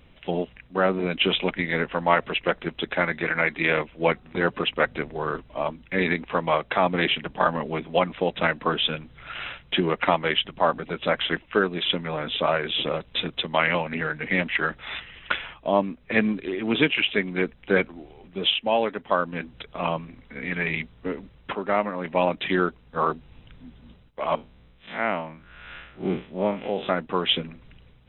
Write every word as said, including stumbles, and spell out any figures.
rather than just looking at it from my perspective to kind of get an idea of what their perspective were. Um, anything from a combination department with one full-time person to a combination department that's actually fairly similar in size uh, to, to my own here in New Hampshire. Um, and it was interesting that, that the smaller department um, in a predominantly volunteer or uh, town with one full-time person